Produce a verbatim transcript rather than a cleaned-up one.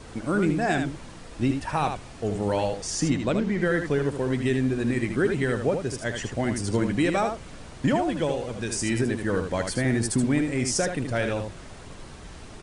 and earning them the top overall seed. Let me be very clear before we get into the nitty-gritty here of what this extra points is going to be about. The only goal of this season, if you're a Bucks fan, is to win a second title